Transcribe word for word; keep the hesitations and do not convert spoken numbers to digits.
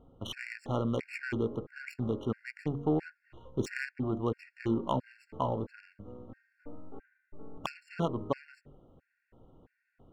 how to make sure that the person that you're looking for is happy with what you do all, all the time. I have a